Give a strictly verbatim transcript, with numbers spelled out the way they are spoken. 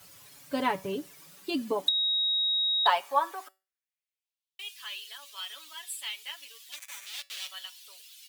Karate, kickboxing, taekwondo थाईला वारंवार सँडा विरुद्ध सामना करावा लागतो.